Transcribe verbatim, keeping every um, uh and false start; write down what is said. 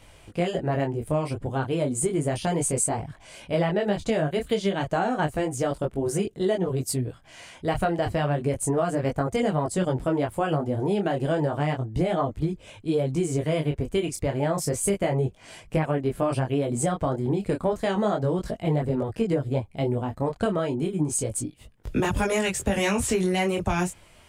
laquelle Mme Desforges pourra réaliser les achats nécessaires. Elle a même acheté un réfrigérateur afin d'y entreposer la nourriture. La femme d'affaires valgatinoise avait tenté l'aventure une première fois l'an dernier, malgré un horaire bien rempli, et elle désirait répéter l'expérience cette année. Carole Desforges a réalisé en pandémie que, contrairement à d'autres, elle n'avait manqué de rien. Elle nous raconte comment est née l'initiative. Ma première expérience, c'est l'année passée.